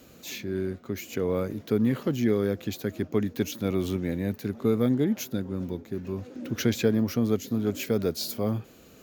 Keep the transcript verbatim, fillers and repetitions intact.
Kościoła i to nie chodzi o jakieś takie polityczne rozumienie, tylko ewangeliczne, głębokie, bo tu chrześcijanie muszą zaczynać od świadectwa